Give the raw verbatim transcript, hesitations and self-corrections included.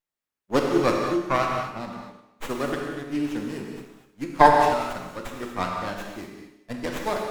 What do the two podcasts in common? Celebrity reviews or news. You call the shots on What's in Your Podcast too. And guess what?